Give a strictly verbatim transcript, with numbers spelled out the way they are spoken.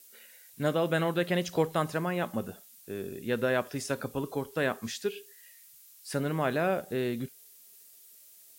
Nadal ben oradayken hiç kortta antrenman yapmadı. Ee, ya da yaptıysa kapalı kortta yapmıştır. Sanırım hala e, güç